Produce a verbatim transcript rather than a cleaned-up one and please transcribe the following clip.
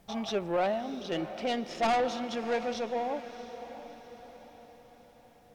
thousands of rams and ten thousands of rivers of oil?